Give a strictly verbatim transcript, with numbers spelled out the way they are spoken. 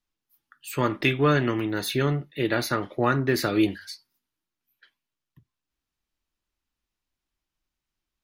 Su antigua denominación era San Juan de Sabinas.